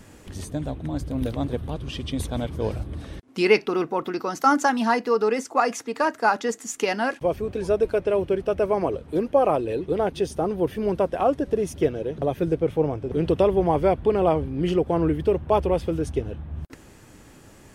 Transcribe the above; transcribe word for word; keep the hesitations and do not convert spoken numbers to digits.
Existent acum este undeva între patru și cinci scaneri pe oră. Directorul portului Constanța, Mihai Teodorescu, a explicat că acest scanner va fi utilizat de către autoritatea vamală. În paralel, în acest an vor fi montate alte trei scanere la fel de performante. În total vom avea până la mijlocul anului viitor patru astfel de scanere.